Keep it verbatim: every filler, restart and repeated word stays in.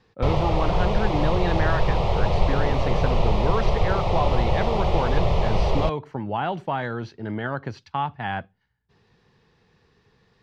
Over one hundred million Americans are experiencing some of the worst air quality ever recorded as smoke from wildfires in America's top hat